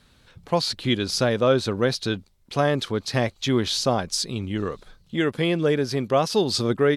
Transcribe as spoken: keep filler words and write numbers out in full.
Prosecutors say those arrested plan to attack Jewish sites in Europe. European leaders in Brussels have agreed